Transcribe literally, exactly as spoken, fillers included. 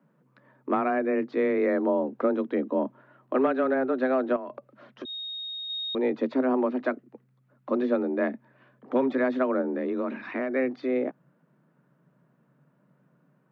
말아야 될지 예, 뭐 그런 적도 있고 얼마 전에도 제가 저 분이 제 차를 한번 살짝 건드셨는데 보험 처리하시라고 그랬는데 이걸 해야 될지